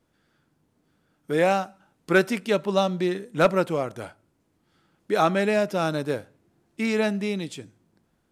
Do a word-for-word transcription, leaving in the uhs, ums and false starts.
veya pratik yapılan bir laboratuvarda, bir ameliyathanede iğrendiğin için,